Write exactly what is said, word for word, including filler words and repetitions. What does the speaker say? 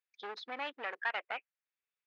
कि उसमें ना एक लड़का रहता है,